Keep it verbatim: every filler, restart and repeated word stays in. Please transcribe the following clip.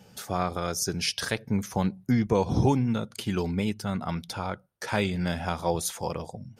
Fahrer sind Strecken von über hundert Kilometern am Tag keine Herausforderung.